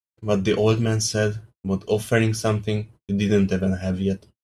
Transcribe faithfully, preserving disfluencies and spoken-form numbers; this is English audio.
But the old man said about offering something he didn't even have yet.